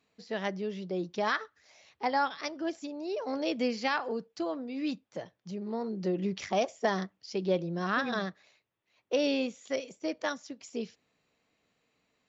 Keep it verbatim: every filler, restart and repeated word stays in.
sur Radio Judaïka. Alors, Anne Goscinny, on est déjà au tome huit du Monde de Lucrèce chez Gallimard. Oui. Et c'est, c'est un succès